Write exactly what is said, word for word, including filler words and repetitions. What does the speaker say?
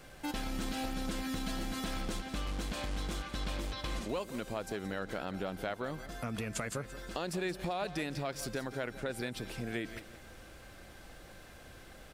Welcome to Pod Save America. I'm John Favreau. I'm Dan Pfeiffer. On today's pod, Dan talks to Democratic presidential candidate